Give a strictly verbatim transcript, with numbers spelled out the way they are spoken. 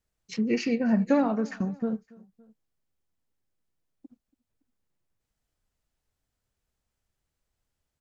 其实是一个很重要的成分。